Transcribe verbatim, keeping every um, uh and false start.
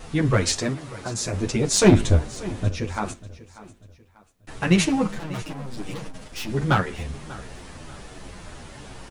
He embraced him and said that he had saved her and should have her. And if he would come, she would marry him.